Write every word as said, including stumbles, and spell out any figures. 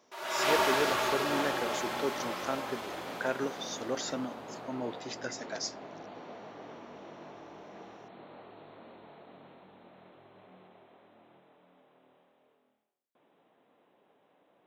Siete de la fórmula que resultó triunfante por Carlos Solórzano y Juan Bautista Sacasa.